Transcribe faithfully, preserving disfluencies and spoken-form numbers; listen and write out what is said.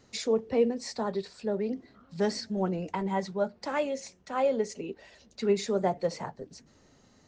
short payments started flowing this morning and has worked tires- tirelessly to ensure that this happens.